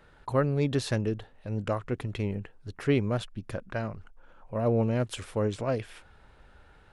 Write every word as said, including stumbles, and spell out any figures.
Accordingly descended, and the doctor continued, "The tree must be cut down, or I won't answer for his life."